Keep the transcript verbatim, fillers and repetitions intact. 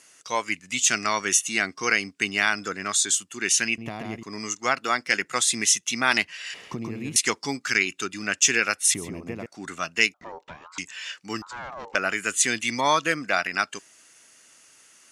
covid diciannove stia ancora impegnando le nostre strutture sanitarie con uno sguardo anche alle prossime settimane, con il rischio concreto di un'accelerazione della curva dei contagi. Buongiorno alla redazione di Modem da Renato